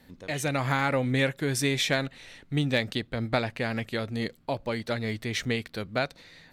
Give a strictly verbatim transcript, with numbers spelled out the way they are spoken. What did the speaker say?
Ezen a három mérkőzésen mindenképpen bele kell neki adni apait, anyait és még többet.